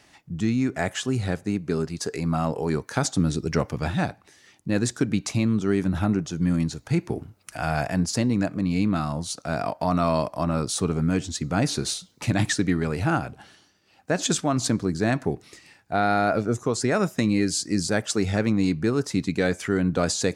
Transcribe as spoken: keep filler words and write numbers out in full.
Do you actually have the ability to email all your customers at the drop of a hat? Now, this could be tens or even hundreds of millions of people, uh, and sending that many emails uh, on a on a sort of emergency basis can actually be really hard. That's just one simple example. Uh, of, of course, the other thing is is actually having the ability to go through and dissect